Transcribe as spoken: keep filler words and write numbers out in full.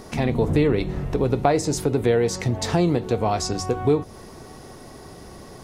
mechanical theory that were the basis for the various containment devices that will